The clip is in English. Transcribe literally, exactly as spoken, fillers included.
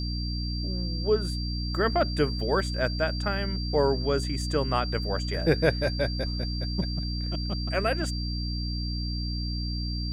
Was Grandpa divorced at that time, or was he still not divorced yet? And I just...